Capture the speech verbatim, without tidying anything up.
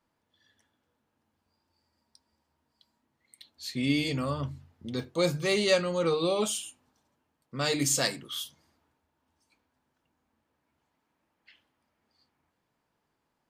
Sí, no. Después de ella, número dos, Miley Cyrus.